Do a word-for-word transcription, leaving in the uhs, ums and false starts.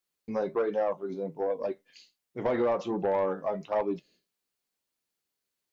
Like right now, for example, like if I go out to a bar, I'm probably